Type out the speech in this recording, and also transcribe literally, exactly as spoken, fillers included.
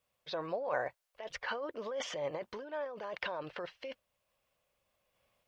or more. That's code LISTEN at Blue Nile dot com for fifty